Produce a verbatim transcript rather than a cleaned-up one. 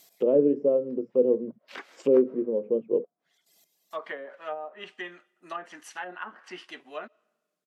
drei würde ich sagen, bis zweitausendzwölf lief noch SpongeBob. Okay, äh, ich bin neunzehnhundertzweiundachtzig geboren.